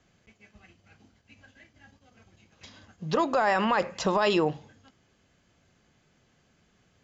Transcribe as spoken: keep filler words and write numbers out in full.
другая мать твою